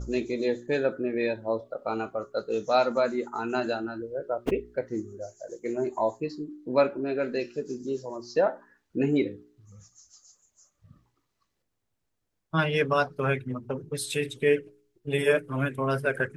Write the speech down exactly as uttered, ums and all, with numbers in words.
करने के लिए फिर अपने वेयर हाउस तक आना पड़ता है, तो ये बार बार ये आना जाना जो है काफी कठिन हो जाता है। लेकिन वहीं ऑफिस वर्क में अगर देखें तो ये समस्या नहीं रहती। हाँ, ये बात तो है कि मतलब उस चीज के लिए हमें थोड़ा सा